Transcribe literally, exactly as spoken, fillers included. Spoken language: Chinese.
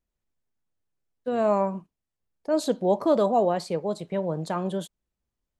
对啊，当时博客的话，我还写过几篇文章，就是